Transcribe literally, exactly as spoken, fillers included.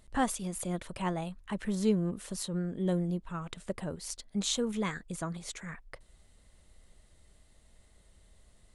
Percy has sailed for Calais, I presume for some lonely part of the coast, and Chauvelin is on his track.